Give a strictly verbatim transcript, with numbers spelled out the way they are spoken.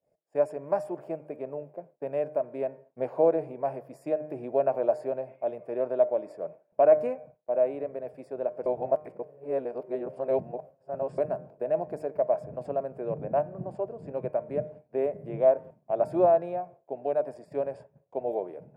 se hace más urgente que nunca tener también mejores y más eficientes y buenas relaciones al interior de la coalición. ¿Para qué? Para ir en beneficio de las personas. Tenemos que ser capaces no solamente de ordenarnos nosotros, sino que también de llegar a la ciudadanía con buenas decisiones como gobierno.